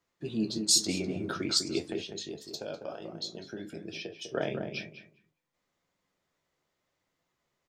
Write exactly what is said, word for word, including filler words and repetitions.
The heated steam increased the efficiency of the turbines, improving the ship's range.